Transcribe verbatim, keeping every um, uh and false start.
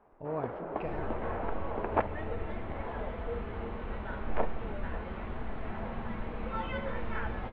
Oh, I forgot.